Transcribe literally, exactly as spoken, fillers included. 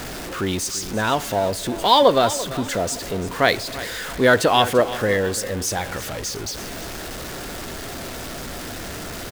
Priest now falls to all of us who trust in Christ. We are to offer up prayers and sacrifices.